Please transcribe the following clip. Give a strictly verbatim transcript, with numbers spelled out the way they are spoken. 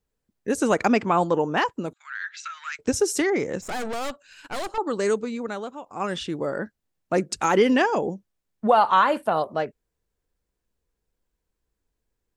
This is like, I'm making my own little math in the corner. So like, this is serious. I love, I love how relatable you were, and I love how honest you were. Like, I didn't know. Well, I felt like